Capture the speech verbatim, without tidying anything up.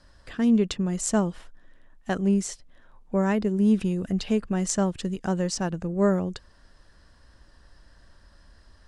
kinder to myself, at least, were I to leave you and take myself to the other side of the world.